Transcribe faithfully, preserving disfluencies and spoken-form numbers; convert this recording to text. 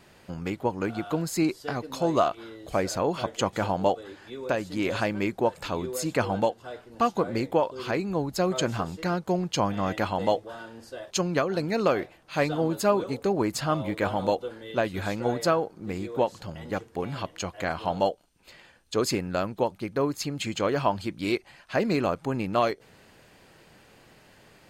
同美國鋁業公司 Alcoa 攜手合作嘅項目。第二係美國投資嘅項目，包括美國喺澳洲進行加工在內嘅項目。仲有另一類係澳洲亦都會參與嘅項目，例如係澳洲、美國同日本合作嘅項目。早前兩國亦都簽署咗一項協議，喺未來半年內